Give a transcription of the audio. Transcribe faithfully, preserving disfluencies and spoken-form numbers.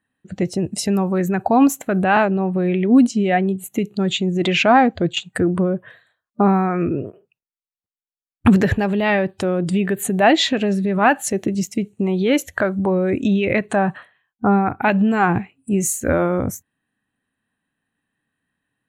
Вот эти все новые знакомства, да, новые люди, они действительно очень заряжают, очень как бы э, вдохновляют двигаться дальше, развиваться. Это действительно есть, как бы, и это э, одна из э,